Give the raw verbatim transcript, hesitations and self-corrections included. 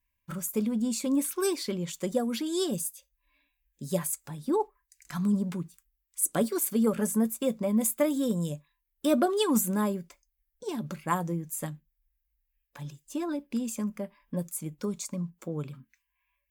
Просто люди еще не слышали, что я уже есть. Я спою кому-нибудь, спою свое разноцветное настроение, и обо мне узнают и обрадуются. Полетела песенка над цветочным полем.